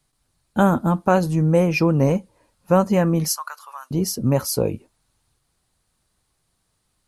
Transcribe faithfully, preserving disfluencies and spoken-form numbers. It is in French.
un impasse du May Jaunet, vingt et un mille cent quatre-vingt-dix Merceuil